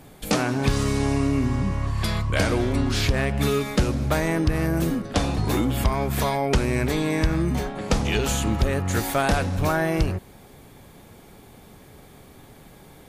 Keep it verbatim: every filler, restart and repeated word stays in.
That old shack looked abandoned, roof all falling in, just some petrified planks.